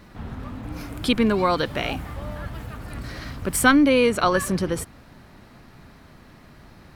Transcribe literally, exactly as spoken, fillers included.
keeping the world at bay. But some days I'll listen to this